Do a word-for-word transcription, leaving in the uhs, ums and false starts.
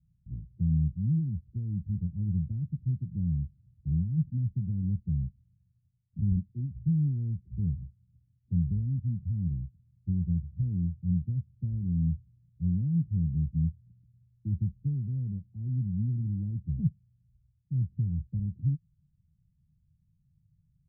from like really scary people. I was about to take it down. The last message I looked at was an eighteen-year-old kid from Burlington County who was like, hey, I'm just starting a lawn care business. If it's still available, I would really like it. No kidding. But I can't.